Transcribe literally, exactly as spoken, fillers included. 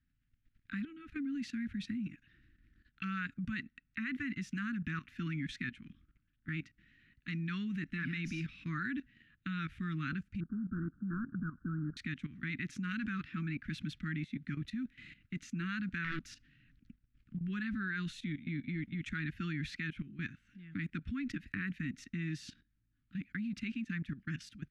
I don't know if I'm really sorry for saying it. Uh, but Advent is not about filling your schedule, right? I know that that yes. may be hard uh, for a lot of people, but it's not about filling your schedule, right? It's not about how many Christmas parties you go to. It's not about whatever else you, you, you, you try to fill your schedule with, yeah. right? The point of Advent is, like, are you taking time to rest with